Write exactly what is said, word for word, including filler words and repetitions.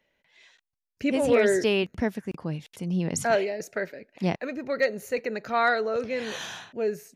People His hair were, stayed perfectly coiffed, and he was. Oh yeah, it was perfect. Yeah, I mean, people were getting sick in the car. Logan was